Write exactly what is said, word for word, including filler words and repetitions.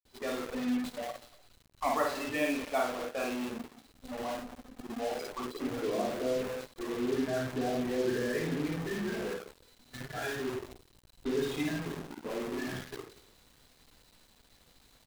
the other things that compressing engine, guys like that, you know, want to do multiple. We did a lot of that. We were really knocked down the other day, and we can do that. And kind of give us a chance to